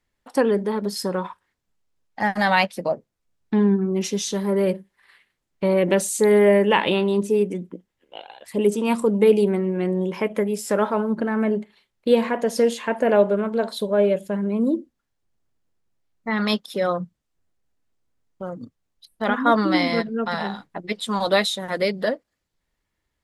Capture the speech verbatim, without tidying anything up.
اكتر للذهب الصراحة. انا معاكي برضه. امم مش الشهادات. آه بس آه لا يعني انتي د- خليتيني اخد بالي من من الحتة دي الصراحة. ممكن اعمل فيها حتى سيرش حتى لو بمبلغ صغير، فاهماني؟ فهماكي اه. بصراحة فممكن ما اجربها. ما حبيتش موضوع الشهادات ده.